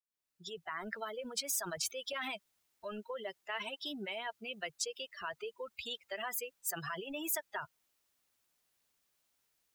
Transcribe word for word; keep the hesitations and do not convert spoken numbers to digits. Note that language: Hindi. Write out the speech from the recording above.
ये बैंक वाले मुझे समझते क्या हैं? उनको लगता है कि मैं अपने बच्चे के खाते को ठीक तरह से संभाल ही नहीं सकता।